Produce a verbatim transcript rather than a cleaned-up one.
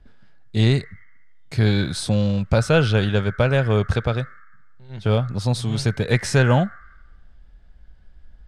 et que son passage, il avait pas l'air préparé. Mmh. Tu vois, dans le sens où mmh. c'était excellent.